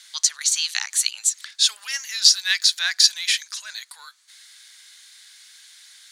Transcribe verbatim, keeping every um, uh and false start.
to receive vaccines. So when is the next vaccination clinic or